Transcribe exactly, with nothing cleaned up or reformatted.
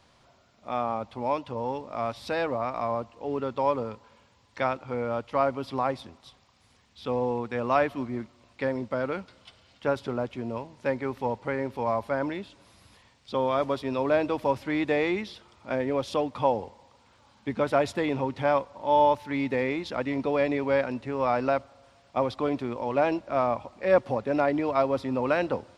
uh, Toronto, uh, Sarah, our older daughter, got her uh, driver's license. So their life will be getting better, just to let you know. Thank you for praying for our families. So I was in Orlando for three days, and it was so cold. Because I stayed in hotel all three days. I didn't go anywhere until I left. I was going to Orlando uh, airport, and I knew I was in Orlando.